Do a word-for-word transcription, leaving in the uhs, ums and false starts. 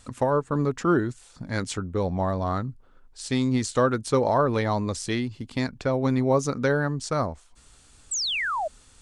"Far from the truth," answered Bill Marline. "Seeing he started so early on the sea, he can't tell when he wasn't there himself."